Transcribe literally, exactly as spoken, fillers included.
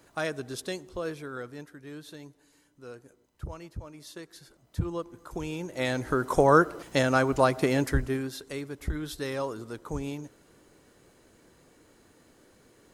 I had the distinct pleasure of introducing the twenty twenty-six Tulip Queen and her court, and I would like to introduce Ava Truesdale as the Queen.